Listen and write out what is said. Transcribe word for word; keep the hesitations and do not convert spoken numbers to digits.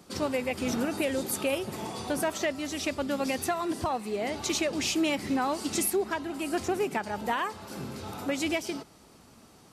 Człowiek w jakiejś grupie ludzkiej to zawsze bierze się pod uwagę, co on powie, czy się uśmiechnął i czy słucha drugiego człowieka, prawda? Bo jeżeli ja się